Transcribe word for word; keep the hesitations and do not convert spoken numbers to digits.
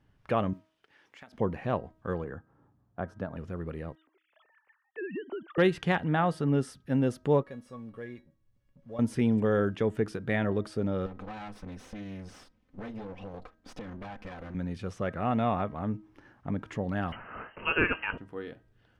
got him transported to hell earlier, accidentally with everybody else. Great cat and mouse in this in this book, and some great one scene where Joe Fixit Banner looks in a glass and he sees regular Hulk staring back at him, and he's just like, "Oh no, I'm I'm, I'm in control now." For you,